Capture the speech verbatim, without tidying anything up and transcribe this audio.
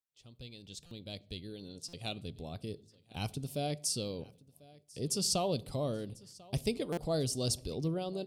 jumping and just coming back bigger, and then it's like, how do they block it after the fact? So it's a solid card. I think it requires less build around that